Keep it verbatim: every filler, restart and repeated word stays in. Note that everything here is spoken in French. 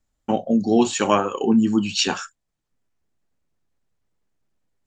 en, en gros sur, euh, au niveau du tiers.